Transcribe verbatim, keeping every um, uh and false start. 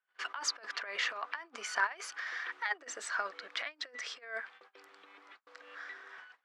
aspect ratio and the size, and this is how to change it here.